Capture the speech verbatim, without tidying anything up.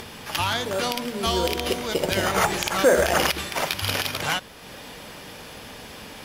I don't know if there is